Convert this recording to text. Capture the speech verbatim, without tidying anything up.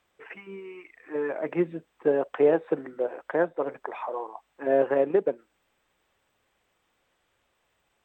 في أجهزة قياس قياس درجة الحرارة غالبا